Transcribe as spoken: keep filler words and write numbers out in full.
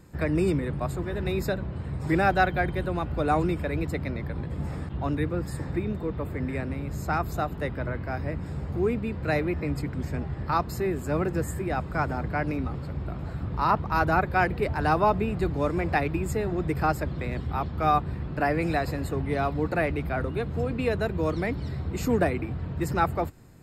करनी है मेरे पास। वो कहते नहीं सर, बिना आधार कार्ड के तो हम आपको अलाउ नहीं करेंगे, चेक इन नहीं कर लेते। Honourable supreme court of India ने साफ साफ तय कर रखा है, कोई भी प्राइवेट इंस्टीट्यूशन आपसे ज़बरदस्ती आपका आधार कार्ड नहीं मांग सकता। आप आधार कार्ड के अलावा भी जो गवर्नमेंट आईडीज़ है वो दिखा सकते हैं। आपका ड्राइविंग लाइसेंस हो गया, वोटर आईडी कार्ड हो गया, कोई भी अदर गवर्नमेंट इशूड आईडी जिसमें आपका